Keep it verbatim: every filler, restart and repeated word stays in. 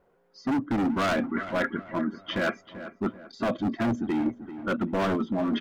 Something bright reflected from his chest with such intensity that the boy was momentarily